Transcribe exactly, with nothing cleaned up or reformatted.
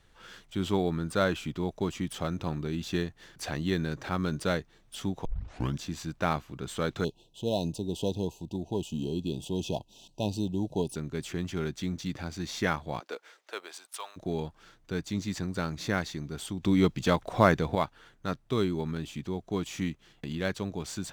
就是说我们在许多过去传统的一些产业呢，他们在出口其实大幅的衰退，虽然这个衰退幅度或许有一点缩小，但是如果整个全球的经济它是下滑的，特别是中国的经济成长下行的速度又比较快的话，那对于我们许多过去依赖中国市场